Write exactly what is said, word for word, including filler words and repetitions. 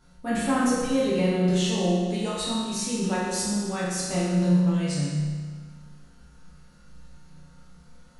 When Franz appeared again on the shore, the yacht only seemed like a small white speck on the horizon.